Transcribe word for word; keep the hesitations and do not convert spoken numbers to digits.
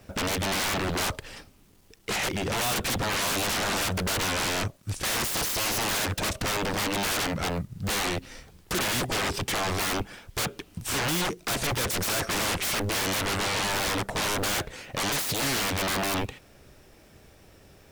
the Maybe book. A lot of people have the better uh, fans this season. I had a tough time to run them. I'm, I'm very pretty equal with the two of them. But for me, I think that's exactly what it should be. I never really on a quarterback. And this year, even, I mean,